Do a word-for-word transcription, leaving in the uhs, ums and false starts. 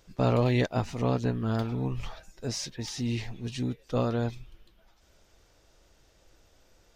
برای افراد معلول دسترسی وجود دارد؟